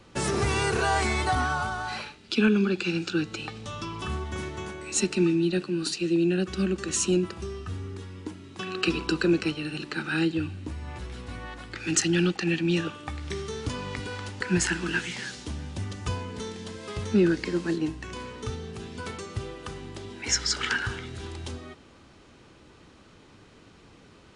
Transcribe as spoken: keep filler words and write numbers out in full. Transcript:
Quiero al hombre que hay dentro de ti. Ese que me mira como si adivinara todo lo que siento. El que evitó que me cayera del caballo. Que me enseñó a no tener miedo. Que me salvó la vida. Mi vaquero valiente. Mi susurrador.